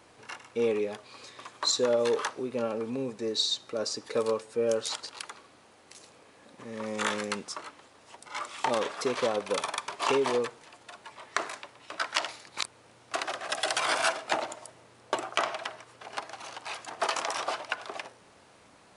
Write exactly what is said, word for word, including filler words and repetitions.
area. So we're gonna remove this plastic cover first, and I'll take out the cable.